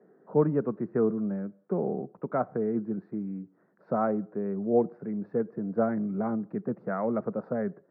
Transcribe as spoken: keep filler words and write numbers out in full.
χώρια το ότι θεωρούν το, το κάθε agency site, WordStream, Search Engine, Land και τέτοια, όλα αυτά τα site